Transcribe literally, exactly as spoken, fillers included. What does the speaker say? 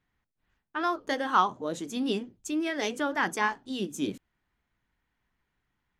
Hello， 大家好，我是金宁，今天来教大家一解